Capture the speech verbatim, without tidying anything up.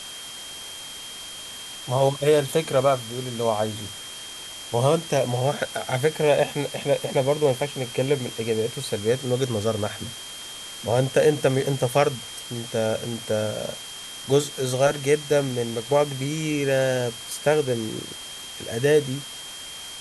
ما هو هي الفكرة بقى، بيقول اللي هو عايزه. ما هو انت، ما هو إح- على فكرة احنا احنا احنا برضو ما ينفعش نتكلم من الايجابيات والسلبيات من وجهة نظرنا احنا. ما هو انت انت م- انت فرد، انت انت جزء صغير جدا من مجموعة كبيرة بتستخدم الأداة دي.